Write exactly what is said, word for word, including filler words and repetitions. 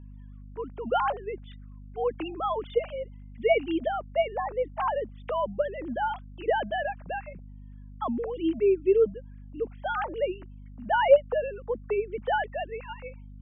ਪੁਰਤਗਾਲ ਵਿੱਚ ਪੋਰਟੀਮਾਓ ਸ਼ਹਿਰ ਰੈਲੀ ਦਾ ਪਹਿਲਾ ਨਿਰਧਾਰਿਤ ਸਟਾਪ ਬਣਨ ਦਾ ਇਰਾਦਾ ਰੱਖਦਾ ਹੈ। ਅਮੋਰੀ ਦੇ ਵਿਰੁੱਧ ਨੁਕਸਾਨ ਲਈ ਦਾਇਰ ਕਰਨ ਉੱਤੇ ਵਿਚਾਰ ਕਰ ਰਿਹਾ ਹੈ।